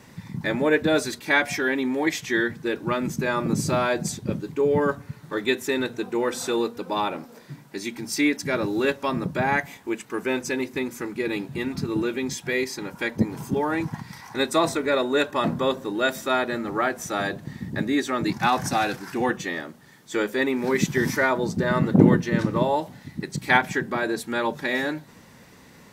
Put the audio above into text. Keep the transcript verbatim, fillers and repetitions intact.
And what it does is capture any moisture that runs down the sides of the door or gets in at the door sill at the bottom. As you can see, it's got a lip on the back which prevents anything from getting into the living space and affecting the flooring. And it's also got a lip on both the left side and the right side, and these are on the outside of the door jamb. So if any moisture travels down the door jamb at all, it's captured by this metal pan,